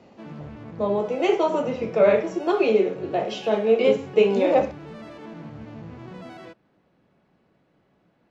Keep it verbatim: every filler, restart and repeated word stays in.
Normal thing. That's not so difficult, right? Because now we like struggling this thing, right?